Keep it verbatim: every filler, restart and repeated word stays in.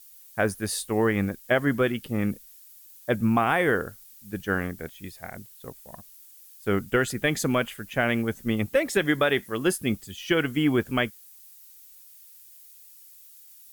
has this story and that everybody can admire the journey that she's had so far. So, Darcy, thanks so much for chatting with me. And thanks, everybody, for listening to Show to V with Mike